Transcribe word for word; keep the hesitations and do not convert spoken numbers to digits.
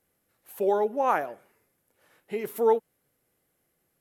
For a while. He, for a